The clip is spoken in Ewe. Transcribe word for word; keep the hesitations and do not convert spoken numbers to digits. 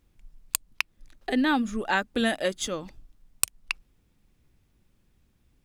Enam ʋu akple etsɔ.